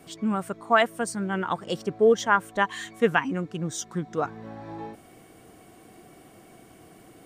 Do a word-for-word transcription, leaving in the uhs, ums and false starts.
Nicht nur Verkäufer, sondern auch echte Botschafter für Wein- und Genusskultur.